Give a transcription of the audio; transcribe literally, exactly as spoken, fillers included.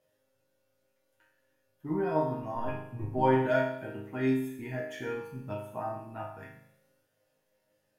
Throughout the night, the boy dug at the place he had chosen but found nothing.